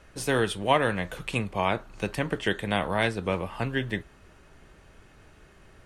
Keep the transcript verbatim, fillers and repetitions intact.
As there is water in a cooking pot, the temperature cannot rise above one hundred degrees.